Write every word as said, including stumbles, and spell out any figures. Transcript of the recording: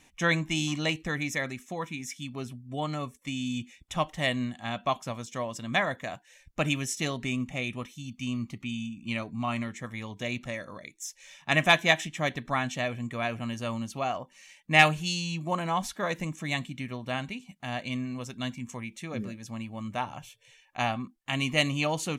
During the late thirties, early forties, he was one of the top ten uh, box office draws in America, but he was still being paid what he deemed to be, you know, minor trivial day player rates. And in fact, he actually tried to branch out and go out on his own as well. Now, he won an Oscar, I think, for Yankee Doodle Dandy uh, in, was it nineteen forty-two, I yeah. believe is when he won that. Um, and he, then he also